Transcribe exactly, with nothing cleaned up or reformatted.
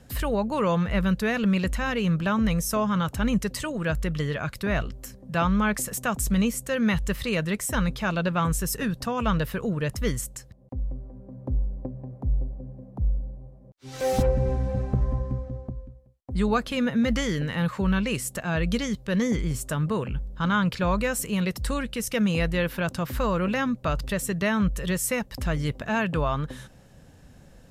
Frågor om eventuell militär inblandning sa han att han inte tror att det blir aktuellt. Danmarks statsminister Mette Frederiksen kallade Vances uttalande för orättvist. Joakim Medin, en journalist, är gripen i Istanbul. Han anklagas enligt turkiska medier för att ha förolämpat president Recep Tayyip Erdogan